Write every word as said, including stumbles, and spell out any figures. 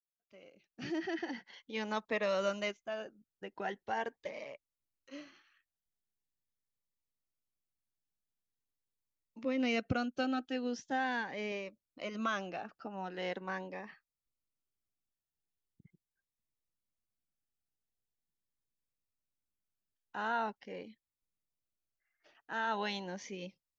Te- Y uno, pero ¿dónde está? ¿De cuál parte? Bueno, y de pronto no te gusta eh, el manga, como leer manga. Ah, ok. Ah, bueno, sí.